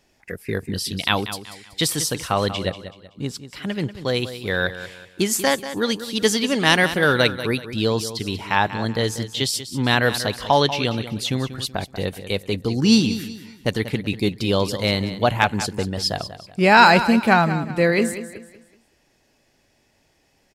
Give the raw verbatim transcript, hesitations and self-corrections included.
or fear of missing out, just the psychology that is kind of in play here. Is that really key? Does it even matter if there are like great deals to be had, Melinda? Is it just a matter of psychology on the consumer perspective if they believe that there could be good deals, and what happens if they miss out? Yeah, I think um, there is